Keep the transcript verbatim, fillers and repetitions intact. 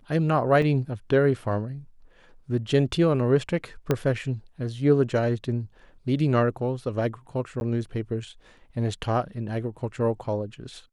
I am not writing of dairy farming, the genteel and aristic profession as eulogized in leading articles of agricultural newspapers and as taught in agricultural colleges.